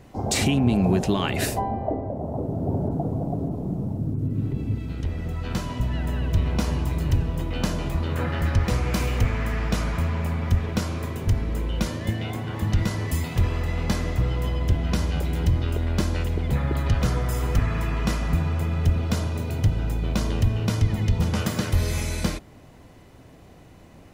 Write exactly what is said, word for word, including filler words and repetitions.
teeming with life.